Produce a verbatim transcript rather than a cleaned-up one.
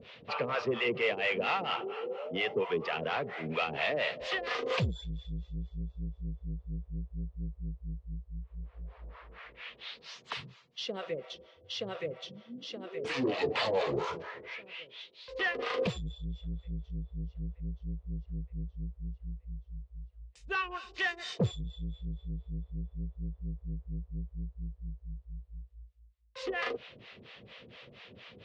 कहां से लेके आएगा? ये तो बेचारा गूंगा है। Savage, savage, savage. Savage.